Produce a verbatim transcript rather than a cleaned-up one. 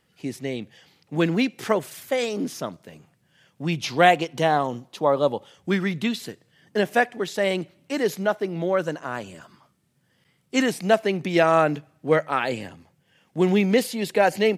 his name. When we profane something, we drag it down to our level. We reduce it. In effect, we're saying, it is nothing more than I am. It is nothing beyond where I am. When we misuse God's name,